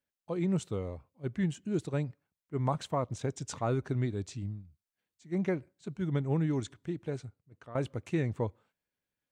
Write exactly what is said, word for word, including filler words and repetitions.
og endnu større, og i byens yderste ring blev maksfarten sat til tredive kilometer i timen. Til gengæld så bygger man underjordiske p-pladser med gratis parkering for